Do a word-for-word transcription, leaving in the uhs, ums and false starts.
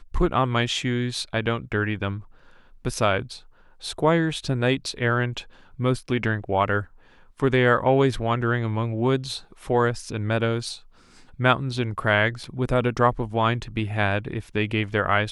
put on my shoes, I don't dirty them. Besides, squires to knights errant mostly drink water, for they are always wandering among woods, forests, and meadows, mountains and crags, without a drop of wine to be had if they gave their eyes